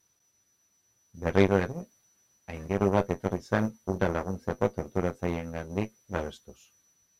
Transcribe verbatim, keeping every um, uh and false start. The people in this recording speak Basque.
Berriro ere, aingeru bat etorri zen hura laguntzeko torturatzaileengandik babestuz.